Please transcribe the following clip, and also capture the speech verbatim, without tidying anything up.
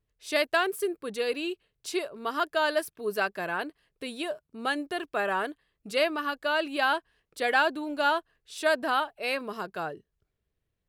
شیطان سٕنٛدۍ پُجٲری چھِ مہاکالَس پوٗزا کران تہٕ یہِ منتر پران جے مہاکال یا چڑھاودونگا شردھا اے مہاکال۔